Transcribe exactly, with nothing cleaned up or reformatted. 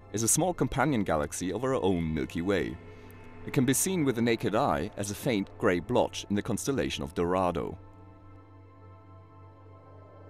is a small companion galaxy of our own Milky Way. It can be seen with the naked eye as a faint grey blotch in the constellation of Dorado.